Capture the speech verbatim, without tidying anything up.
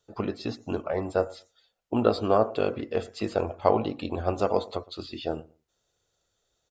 Polizisten im Einsatz, um das Nordderby F C Sankt Pauli gegen Hansa Rostock zu sichern.